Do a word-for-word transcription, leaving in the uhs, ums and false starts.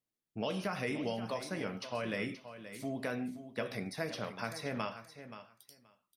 我依家喺旺角西洋菜里，附近有停車場泊車嗎